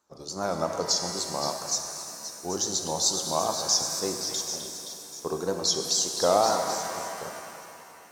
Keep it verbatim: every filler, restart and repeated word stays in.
Adosnai na produção dos mapas. Hoje os nossos mapas são feitos com programa sofisticado,